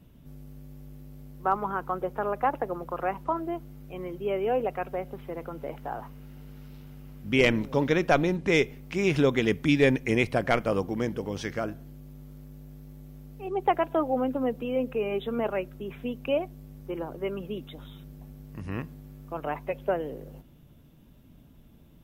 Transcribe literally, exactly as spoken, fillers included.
Vamos a contestar la carta como corresponde. En el día de hoy la carta esta será contestada. Bien, concretamente, ¿qué es lo que le piden en esta carta documento, concejal? En esta carta documento me piden que yo me rectifique de, los, de mis dichos uh-huh. con respecto al...